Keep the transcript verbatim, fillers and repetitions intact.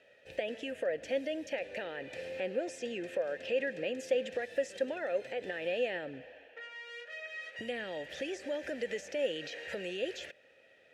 Thank you for attending TechCon, and we'll see you for our catered main stage breakfast tomorrow at nine a.m. Now, please welcome to the stage from the H...